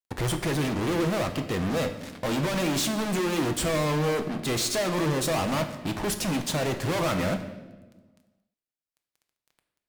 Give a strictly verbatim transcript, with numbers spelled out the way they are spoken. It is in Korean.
계속해서 노력을 해왔기 때문에 어, 이번에 이 신분조회 요청을 이제 시작으로 해서 아마 이 포스팅 입찰에 들어가면